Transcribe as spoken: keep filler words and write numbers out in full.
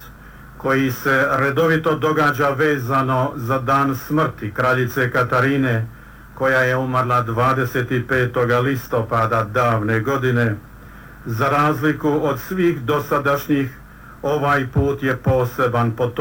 koji se redovito događa vezano za dan smrti kraljice Katarine, koja je umrla dvadeset petog listopada davne godine. Za razliku od svih dosadašnjih, ovaj put je poseban po